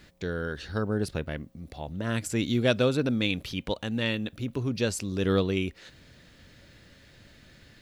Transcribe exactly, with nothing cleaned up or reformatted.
Herbert is played by Paul Maxley. You got, those are the main people. And then people who just literally